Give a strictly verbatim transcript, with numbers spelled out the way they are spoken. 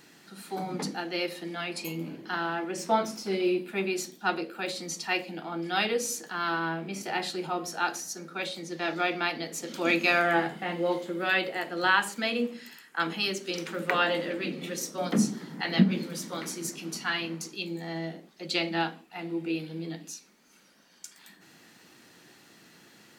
performed are there for noting. Uh, response to previous public questions taken on notice. Uh, Mister Ashley Hobbs asked some questions about road maintenance at Borrigara and Walter Road at the last meeting. Um, he has been provided a written response, and that written response is contained in the agenda and will be in the minutes.